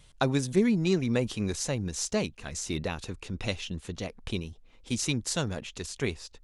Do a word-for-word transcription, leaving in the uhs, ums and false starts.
I was very nearly making the same mistake, I said out of compassion for Jack Penny. He seemed so much distressed.